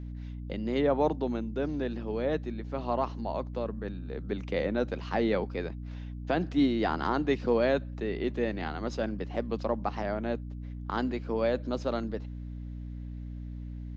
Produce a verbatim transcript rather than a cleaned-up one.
ان هي برضه من ضمن الهوايات اللي فيها رحمة اكتر بال... بالكائنات الحية وكده. فانت يعني عندك هوايات ايه تاني؟ يعني مثلا بتحب تربي حيوانات؟ عندك هوايات مثلا بتحب